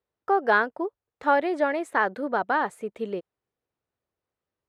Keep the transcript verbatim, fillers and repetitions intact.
ଗାଁକୁ ଥରେ ଜଣେ ସାଧୁବାବା ଆସିଥିଲେ ।